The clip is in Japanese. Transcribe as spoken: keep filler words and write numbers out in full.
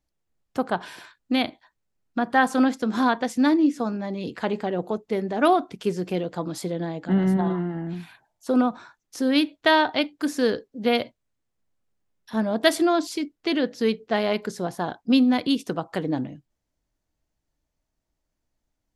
とかね、またその人も、あ、私何そんなにカリカリ怒ってんだろうって気づけるかもしれないからさ、うん、そのツイッター X で、あの私の知ってるツイッターや X はさ、みんないい人ばっかりなのよ。